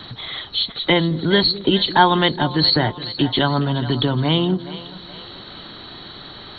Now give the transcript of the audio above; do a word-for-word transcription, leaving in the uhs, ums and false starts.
and list each element of the set, each element of the domain,